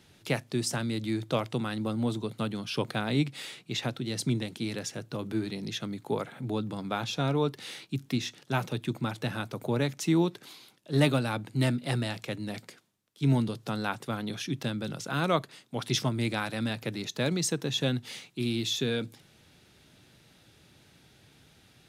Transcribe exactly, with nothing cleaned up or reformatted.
kettő számjegyű tartományban mozgott nagyon sokáig, és hát ugye ezt mindenki érezhette a bőrén is, amikor boltban vásárolt. Itt is láthatjuk már tehát a korrekciót, legalább nem emelkednek kimondottan látványos ütemben az árak, most is van még áremelkedés természetesen, és